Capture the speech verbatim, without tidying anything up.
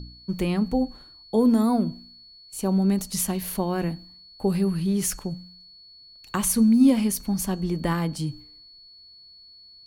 um tempo ou não, se é o momento de sair fora, correr o risco, assumir a responsabilidade